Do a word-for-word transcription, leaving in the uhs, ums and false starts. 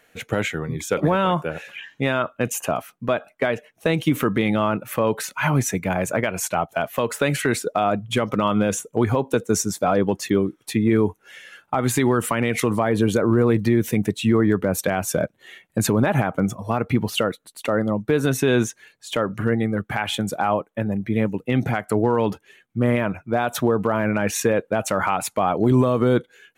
much pressure when you set me well, up like that. Yeah, it's tough. But guys, thank you for being on, folks. I always say, guys, I got to stop that. Folks, thanks for uh, jumping on this. We hope that this is valuable to, to you. Obviously, we're financial advisors that really do think that you're your best asset. And so when that happens, a lot of people start starting their own businesses, start bringing their passions out, and then being able to impact the world. Man, that's where Brian and I sit. That's our hot spot. We love it.